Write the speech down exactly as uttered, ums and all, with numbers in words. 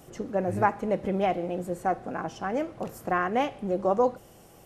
ću ga nazvati neprimjerenim za sad ponašanjem, od strane njegovog